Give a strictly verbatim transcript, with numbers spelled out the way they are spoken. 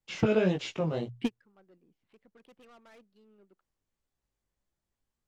Diferente também. Fica uma delícia. Fica porque tem o amarguinho do